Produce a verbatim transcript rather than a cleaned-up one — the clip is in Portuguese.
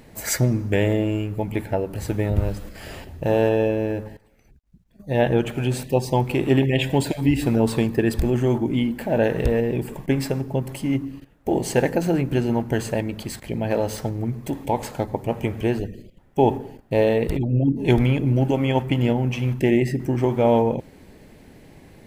São bem complicadas, pra ser bem honesto. É, é, é o tipo de situação que ele mexe com o seu vício, né? O seu interesse pelo jogo. E, cara, é, eu fico pensando quanto que. Pô, será que essas empresas não percebem que isso cria uma relação muito tóxica com a própria empresa? Pô, é, eu, mu- eu mi- mudo a minha opinião de interesse por jogar